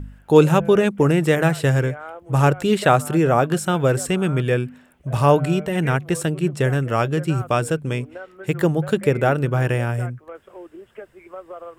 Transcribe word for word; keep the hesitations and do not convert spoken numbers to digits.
कोल्हापुर ऐं पुणे जहिड़ा शहर भारतीय शास्त्रीय राॻ सां वरिसे में मिलियल भावगीत ऐं नाट्य संगीत जहिड़नि राॻ जी हिफ़ाज़त में हिक मुख्य किरदार निभाए रहिया आहिनि।